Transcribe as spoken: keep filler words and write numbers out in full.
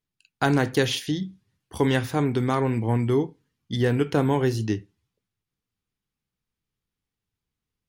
Anna Kashfi, première femme de Marlon Brando, y a notamment résidé.